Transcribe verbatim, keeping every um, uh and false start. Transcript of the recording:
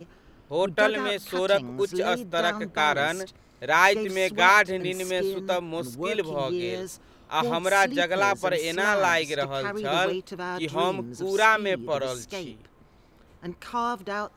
Hotel में शोरक उच्च स्तरक कारण राति में गाढ़ नींद में सुतब मुश्किल भ गेल आ हमरा जगला पर एना लागि रहल छल कि हम कूड़ा में पड़ल छी।